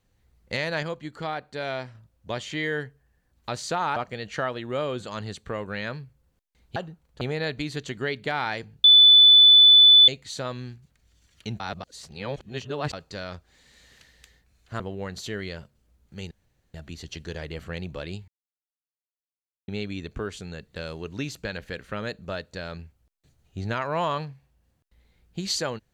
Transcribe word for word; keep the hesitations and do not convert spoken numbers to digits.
And I hope you caught uh, Bashir Assad talking to Charlie Rose on his program. He may not be such a great guy. Make some, in, you know, about uh, how a war in Syria may not be such a good idea for anybody. He may be the person that uh, would least benefit from it, but um, he's not wrong. He's so